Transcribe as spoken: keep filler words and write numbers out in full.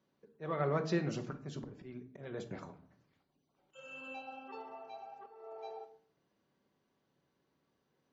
Eva Galvache nos ofrece su perfil en el espejo.